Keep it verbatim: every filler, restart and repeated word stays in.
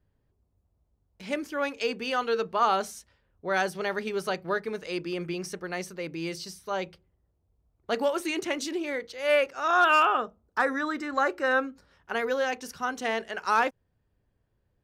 him throwing A B under the bus, whereas whenever he was, like, working with A B and being super nice with A B, it's just, like, like, what was the intention here? Jake, oh! I really do like him, and I really liked his content, and I